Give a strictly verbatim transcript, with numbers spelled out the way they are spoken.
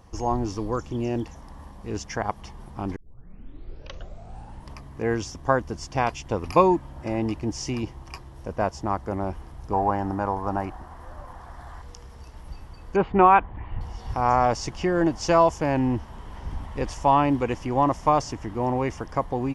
as long as the working end is trapped under. There's the part that's attached to the boat, and you can see that that's not going to go away in the middle of the night. This knot, uh, secure in itself and it's fine, but if you want to fuss, if you're going away for a couple of weeks,